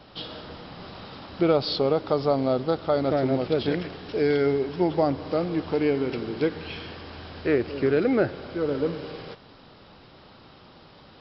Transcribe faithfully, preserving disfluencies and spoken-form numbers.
Biraz sonra kazanlarda kaynatılmak için e, bu banttan yukarıya verilecek. Evet, görelim mi? Görelim.